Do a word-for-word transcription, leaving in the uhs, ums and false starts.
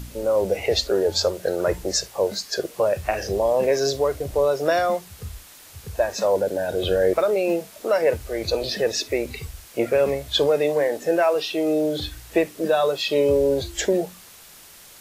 know the history of something like we're supposed to. But as long as it's working for us now, that's all that matters, right? But I mean, I'm not here to preach, I'm just here to speak. You feel me? So whether you're wearing ten dollar shoes, fifty dollar shoes, two